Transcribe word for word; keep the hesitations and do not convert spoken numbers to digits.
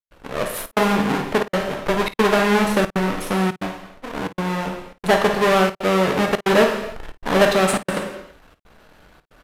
v tom povyšťovaní som, som zakotvila to na prvý rok a začala som